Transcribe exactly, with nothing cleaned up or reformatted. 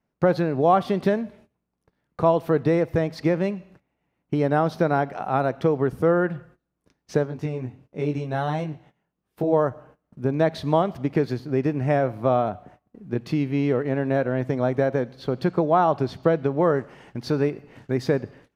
President Washington called for a day of thanksgiving. He announced on, on October third, seventeen eighty-nine, for the next month, because they didn't have uh, the T V or internet or anything like that, that. So it took a while to spread the word. And so they, they said,